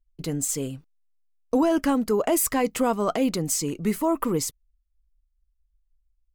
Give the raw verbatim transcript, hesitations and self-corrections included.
Agency. Welcome to Sky Travel Agency before Christmas.